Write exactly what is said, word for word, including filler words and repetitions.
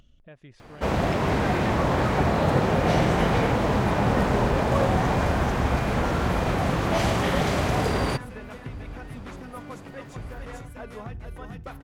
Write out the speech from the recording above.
Effie Spring. Also halt einfach die Backen